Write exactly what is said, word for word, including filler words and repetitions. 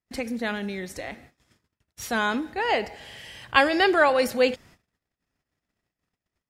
takes them down on New Year's Day? Some. Good. I remember always waking